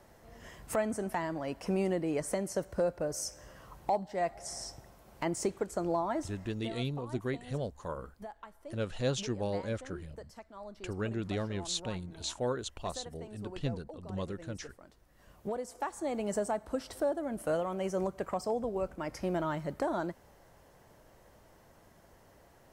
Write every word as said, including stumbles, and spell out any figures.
Friends and family, community, a sense of purpose, objects, and secrets and lies. It had been the aim of the great Hamilcar and of Hasdrubal after him to render the army of Spain as far as possible independent of the mother country. What is fascinating is as I pushed further and further on these and looked across all the work my team and I had done,